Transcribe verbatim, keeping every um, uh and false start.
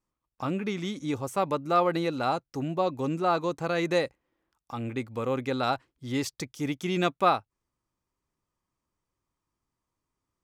ಅಂಗ್ಡಿಲಿ ಈ ಹೊಸ ಬದ್ಲಾವಣೆಯೆಲ್ಲ ತುಂಬಾ ಗೊಂದ್ಲ ಆಗೋ ಥರ ಇದೆ. ಅಂಗ್ಡಿಗ್ ಬರೋರ್ಗೆಲ್ಲ ಎಷ್ಟ್ ಕಿರಿಕಿರಿನಪ್ಪ!